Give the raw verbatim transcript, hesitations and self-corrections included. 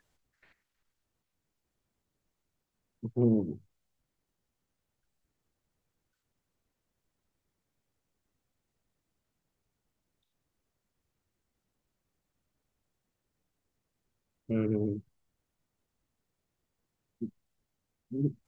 हम्म। हम्म। हम्म।